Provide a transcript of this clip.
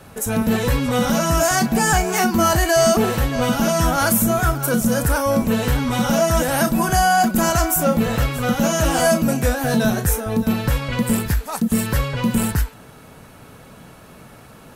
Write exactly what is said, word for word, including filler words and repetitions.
መጋኝ ማልለው ሐሳብ ተዘታው የሁለት ዓለም ሰው የምንገላቸው